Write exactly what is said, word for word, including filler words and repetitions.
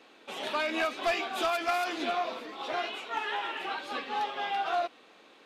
Stay on your feet, Tyrone!